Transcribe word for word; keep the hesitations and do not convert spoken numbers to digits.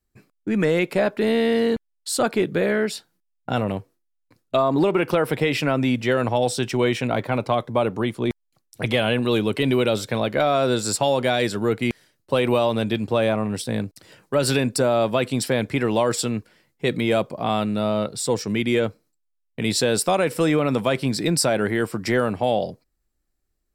We may, Captain. Suck it, Bears. I don't know. Um, a little bit of clarification on the Jaren Hall situation. I kind of talked about it briefly. Again, I didn't really look into it. I was just kind of like, oh, there's this Hall guy. He's a rookie. Played well and then didn't play. I don't understand. Resident uh, Vikings fan Peter Larson hit me up on uh, social media. And he says, thought I'd fill you in on the Vikings insider here for Jaren Hall.